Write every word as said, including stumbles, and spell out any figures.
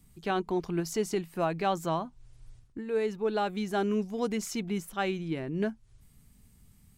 contre le cessez-le-feu à Gaza, le Hezbollah vise à nouveau des cibles israéliennes.